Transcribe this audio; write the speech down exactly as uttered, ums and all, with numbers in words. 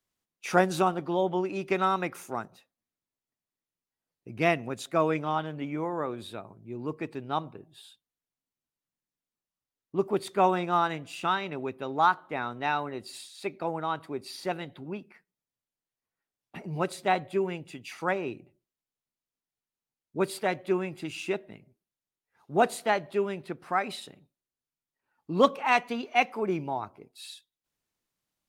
Trends on the global economic front. Again, what's going on in the Eurozone? You look at the numbers. Look what's going on in China with the lockdown now, and it's going on to its seventh week. And what's that doing to trade? What's that doing to shipping? What's that doing to pricing? Look at the equity markets.